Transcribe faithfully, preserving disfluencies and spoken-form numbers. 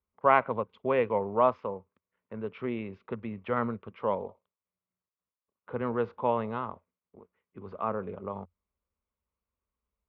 crack of a twig or rustle in the trees could be German patrol. Couldn't risk calling out. He was utterly alone.